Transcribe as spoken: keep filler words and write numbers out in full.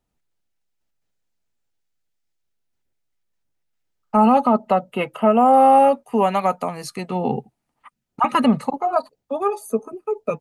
辛かったっけ？辛くはなかったんですけど、なんかでも唐辛子、唐辛子そこに入った